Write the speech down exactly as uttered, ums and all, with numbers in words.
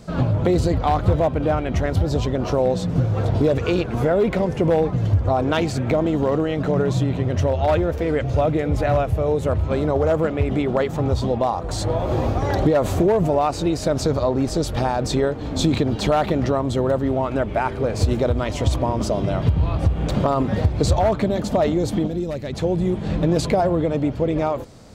basic octave up and down and transposition controls. We have eight very comfortable, uh, nice gummy rotary encoders, so you can control all your favorite plugins, L F Os, or you know whatever it may be right from this little box. We have four velocity-sensitive Alesis pads here, so you can track in drums or whatever you want, and they're backlit, so you get a nice response on there. Um, this all connects via U S B MIDI, like I told you, and this guy we're going to be putting out